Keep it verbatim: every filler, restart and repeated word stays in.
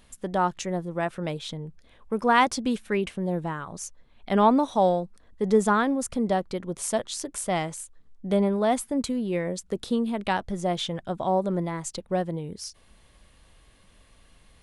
the doctrine of the Reformation, were glad to be freed from their vows, and on the whole, the design was conducted with such success that in less than two years the king had got possession of all the monastic revenues.